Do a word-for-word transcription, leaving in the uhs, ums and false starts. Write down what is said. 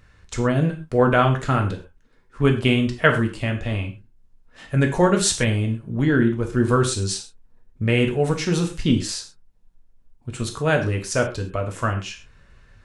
Turenne bore down Conde, who had gained every campaign, and the court of Spain, wearied with reverses, made overtures of peace, which was gladly accepted by the French.